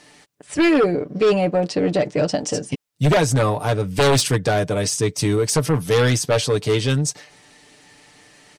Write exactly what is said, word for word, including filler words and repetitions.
through being able to reject the alternatives. You guys know I have a very strict diet that I stick to, except for very special occasions.